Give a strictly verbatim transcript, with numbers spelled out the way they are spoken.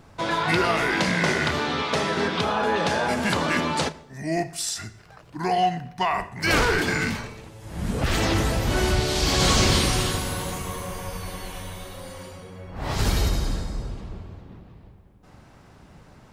Whoops! Wrong button!